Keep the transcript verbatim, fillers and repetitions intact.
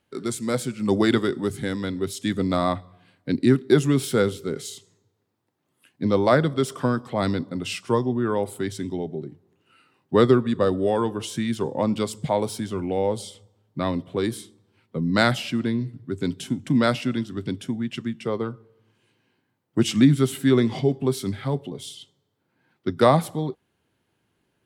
this message and the weight of it with him and with Stephen Na. And Israel says this: in the light of this current climate and the struggle we are all facing globally, whether it be by war overseas or unjust policies or laws now in place, the mass shooting within two, two mass shootings within two weeks of each other, which leaves us feeling hopeless and helpless. The gospel